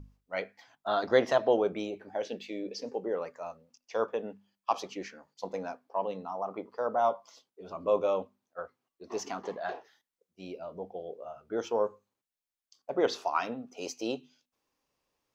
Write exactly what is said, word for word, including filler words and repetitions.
right? Uh, a great example would be a comparison to a simple beer like um, Terrapin Hops Executioner, something that probably not a lot of people care about. It was on BOGO, or it was discounted at the uh, local uh, beer store. That beer is fine, tasty.